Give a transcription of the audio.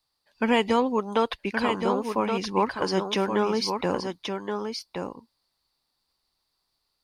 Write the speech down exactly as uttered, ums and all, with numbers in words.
Redol would not become known for his work as a journalist though.